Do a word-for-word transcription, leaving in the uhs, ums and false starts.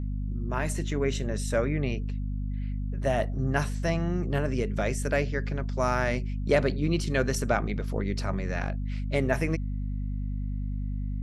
my situation is so unique that nothing, none of the advice that I hear can apply. Yeah, but you need to know this about me before you tell me that. And nothing that